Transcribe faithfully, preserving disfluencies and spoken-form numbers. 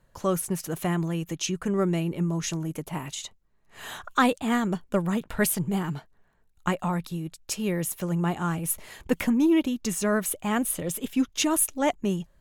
closeness to the family that you can remain emotionally detached. I am the right person, ma'am, I argued, tears filling my eyes. The community deserves answers if you just let me.